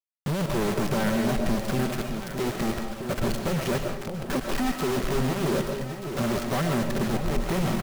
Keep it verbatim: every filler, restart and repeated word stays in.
Therefore, desiring not to appear to the safety of his subject, took counsel with her ruler, and was violent to the whole thing.